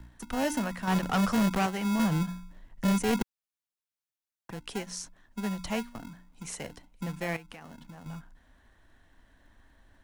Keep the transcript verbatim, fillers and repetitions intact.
Suppose I'm a kind of uncle and brother in one, and there's either a kiss. I'm going to take one, he said, in a very gallant manner.